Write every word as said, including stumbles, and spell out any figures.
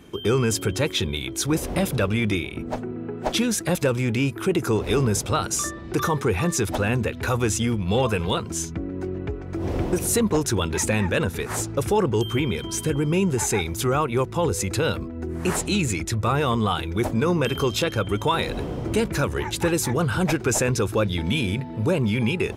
Illness protection needs with F W D. Choose F W D Critical Illness Plus, the comprehensive plan that covers you more than once. With simple-to-understand benefits, affordable premiums that remain the same throughout your policy term, it's easy to buy online with no medical checkup required. Get coverage that is one hundred percent of what you need when you need it.